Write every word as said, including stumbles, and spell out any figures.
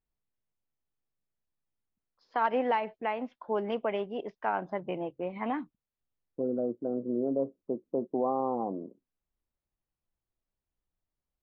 सारी life lines खोलनी पड़ेगी इसका आंसर देने के लिए, है ना? कोई लाइफ लाइन नहीं है, बस टिक टिक वन।